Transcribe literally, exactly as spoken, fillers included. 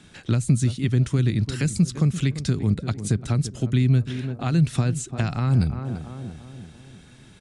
lassen sich eventuelle Interessenskonflikte und Akzeptanzprobleme allenfalls erahnen.